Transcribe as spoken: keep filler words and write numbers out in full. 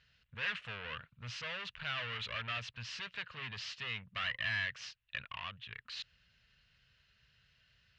Therefore, the soul's powers are not specifically distinct by acts and objects.